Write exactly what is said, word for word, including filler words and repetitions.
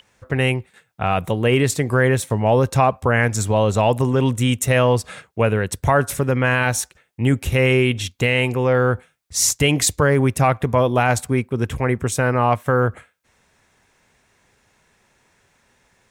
sharpening. Uh, the latest and greatest from all the top brands, as well as all the little details, whether it's parts for the mask, new cage, dangler, stink spray we talked about last week with a twenty percent offer.